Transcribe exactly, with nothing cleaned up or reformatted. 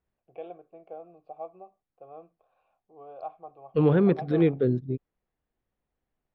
نكلم اتنين كمان من صحابنا، تمام، واحمد ومحمود المهم تدوني وحاجه. البنزين.